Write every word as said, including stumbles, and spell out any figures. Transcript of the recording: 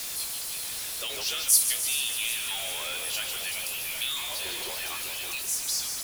Donc, j'en discute des gens qui veulent